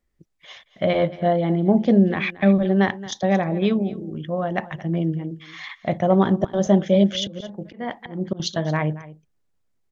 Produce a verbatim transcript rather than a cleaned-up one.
آه، فيعني ممكن احاول ان انا اشتغل عليه، واللي هو لا تمام يعني، آه، طالما انت مثلا فاهم في شغلك وكده انا ممكن اشتغل عادي.